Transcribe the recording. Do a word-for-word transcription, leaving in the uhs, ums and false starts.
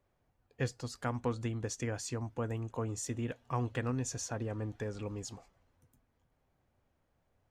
Estos campos de investigación pueden coincidir aunque no necesariamente es lo mismo.